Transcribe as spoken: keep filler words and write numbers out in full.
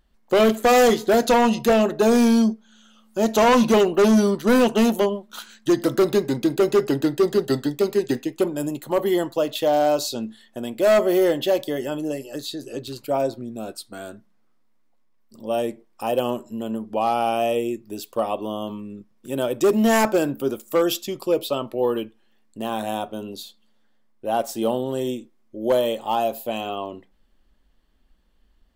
Fake face, that's all you gotta do. That's all you gotta do. It's real simple. And then you come over here and play chess, and and then go over here and check your. I mean, like, it's just it just drives me nuts, man. Like, I don't know why this problem. You know, it didn't happen for the first two clips I imported. Now it happens. That's the only way I have found